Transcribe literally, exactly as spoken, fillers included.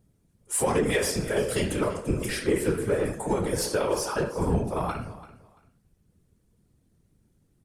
Vor dem Ersten Weltkrieg lockten die Schwefelquellen Kurgäste aus halb Europa an.